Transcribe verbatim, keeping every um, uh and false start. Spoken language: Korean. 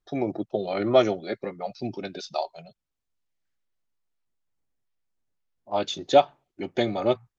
품은 보통 얼마 정도 해? 그럼 명품 브랜드에서 나오면은? 아, 진짜? 몇백만 원?